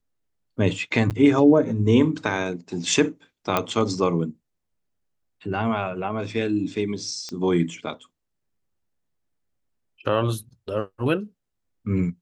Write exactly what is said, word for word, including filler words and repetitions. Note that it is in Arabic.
ماشي، كان ايه هو النيم بتاع الشيب بتاع تشارلز داروين اللي عمل اللي عمل فيها الفيمس فويج بتاعته؟ تشارلز داروين. امم